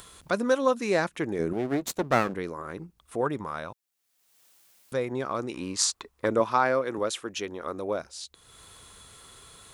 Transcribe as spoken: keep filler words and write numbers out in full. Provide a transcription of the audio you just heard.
By the middle of the afternoon, we reached the boundary line, forty mile, Pennsylvania on the east, and Ohio and West Virginia on the west.